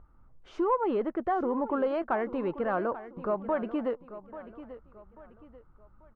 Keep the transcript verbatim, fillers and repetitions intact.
ஷூவை எதுக்கு தான் ரூமுக்குள்ளேயே கழட்டி வைக்கிறாளோ? கப்படிக்குது.